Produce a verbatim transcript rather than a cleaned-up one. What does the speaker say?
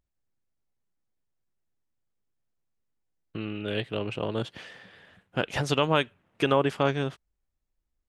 Nee, glaube ich auch nicht. Kannst du doch mal genau die Frage